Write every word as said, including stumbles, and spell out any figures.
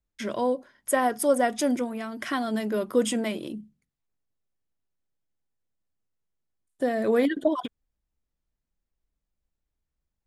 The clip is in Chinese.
十欧，在坐在正中央看了那个歌剧魅影。对，唯一的不好。